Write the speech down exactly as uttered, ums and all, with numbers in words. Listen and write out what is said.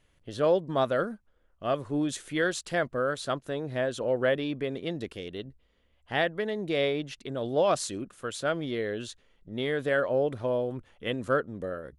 His old mother, of whose fierce temper something has already been indicated, had been engaged in a lawsuit for some years near their old home in Württemberg.